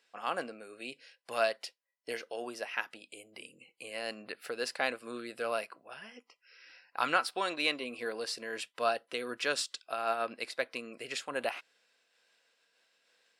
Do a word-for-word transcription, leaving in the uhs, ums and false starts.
going on in the movie, but there's always a happy ending. And for this kind of movie, they're like, what? I'm not spoiling the ending here, listeners, but they were just um, expecting, they just wanted a